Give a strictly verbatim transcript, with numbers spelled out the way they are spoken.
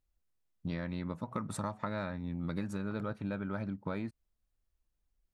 يعني بفكر بصراحة في حاجة، يعني المجال زي ده دلوقتي اللاب الواحد الكويس